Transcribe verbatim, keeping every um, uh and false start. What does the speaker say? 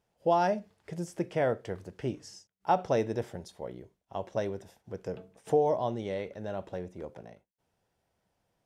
Why? Because it's the character of the piece. I'll play the difference for you. I'll play with, with the four on the A, and then I'll play with the open A.